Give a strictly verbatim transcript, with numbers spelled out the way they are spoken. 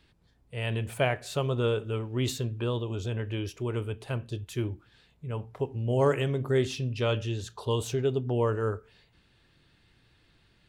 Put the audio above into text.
And in fact, some of the, the recent bill that was introduced would have attempted to, you know, put more immigration judges closer to the border.